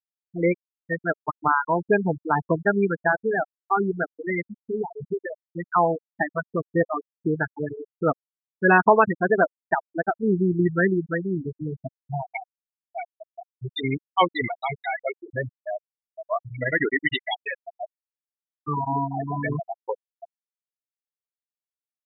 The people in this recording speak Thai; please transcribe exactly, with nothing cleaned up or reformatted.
เล็กเป็นแบบหวานๆเพราะเพื่อนผมหลายคนก็มีเหมือนกันที่แบบชอบยิงแบบเล่นที่ใหญ่ที่แบบไม่เอาใส่ประสบเดินออกคิวหนักเลยแบบเวลาเข้ามาถึงเขาจะแบบจับแล้วก็นี่ลีนไว้ลีนไว้นี่นี่จริงๆเข้าจริงร่างกายก็อยู่ได้แล้วแต่ว่ามันก็อยู่ที่วิธีการเล่นนะครับอ๋อ